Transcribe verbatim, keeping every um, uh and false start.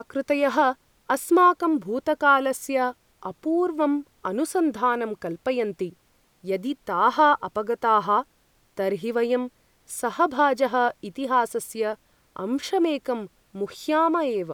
आकृतयः अस्माकं भूतकालस्य अपूर्वम् अनुसन्धानं कल्पयन्ति, यदि ताः अपगताः तर्हि वयं सहभाजः इतिहासस्य अंशमेकं मुह्याम एव।